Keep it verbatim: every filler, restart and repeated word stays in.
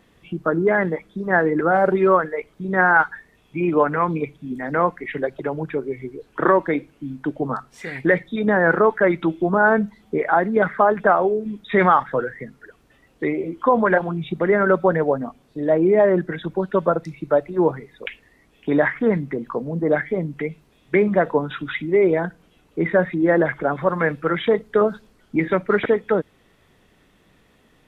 municipalidad en la esquina del barrio, en la esquina, digo, no mi esquina, ¿no? Que yo la quiero mucho, que es Roca y, y Tucumán. Sí. La esquina de Roca y Tucumán eh, haría falta un semáforo, ejemplo. Eh, ¿Cómo la municipalidad no lo pone? Bueno, la idea del presupuesto participativo es eso, que la gente, el común de la gente, venga con sus ideas, esas ideas las transforma en proyectos, y esos proyectos